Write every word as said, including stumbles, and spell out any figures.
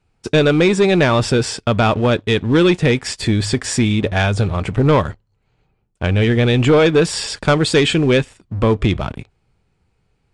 an amazing analysis about what it really takes to succeed as an entrepreneur. I know you're going to enjoy this conversation with Bo Peabody.